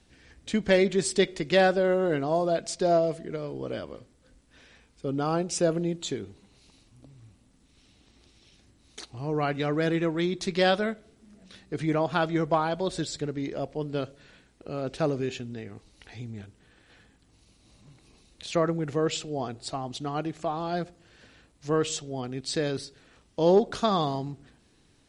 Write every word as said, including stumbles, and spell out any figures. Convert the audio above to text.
Two pages stick together and all that stuff, you know, whatever. So nine seventy-two. All right, y'all ready to read together? If you don't have your Bibles, it's going to be up on the uh, television there. Amen. Starting with verse one, Psalms ninety-five, verse one. It says, "O come,